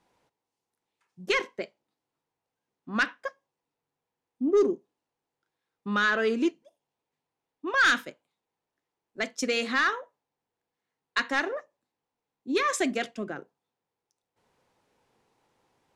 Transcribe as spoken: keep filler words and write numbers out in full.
gerte, makka, mburu, maaro e liɗɗi, maafe, laccire haaw, akarra, yaasa gertogal.